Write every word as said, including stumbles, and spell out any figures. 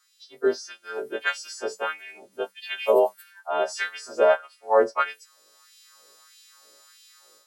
keepers to the, the justice system and the potential uh, services that it affords, but it's